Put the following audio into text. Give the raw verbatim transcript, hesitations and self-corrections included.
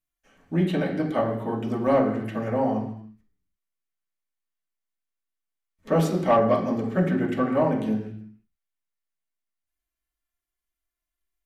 Reconnect the power cord to the router to turn it on. Press the power button on the printer to turn it on again.